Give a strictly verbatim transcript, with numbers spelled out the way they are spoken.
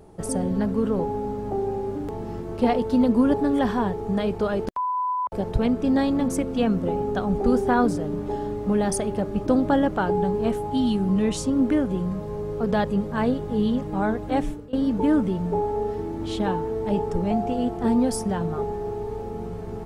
dasal na guro. Kaya ikinagulat ng lahat na ito ay ika-twenty-nine ng Setyembre taong two thousand mula sa ikapitong palapag ng F E U Nursing Building o dating I A R F A Building. Siya ay twenty-eight anyos lamang.